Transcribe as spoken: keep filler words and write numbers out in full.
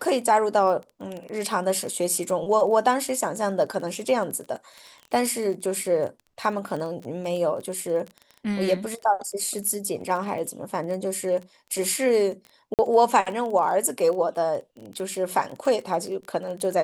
可以加入到嗯日常的学习中。我我当时想象的可能是这样子的，但是就是他们可能没有，就是我也不知道是师资紧张还是怎么，反正就是只是我我反正我儿子给我的就是反馈，他就可能就在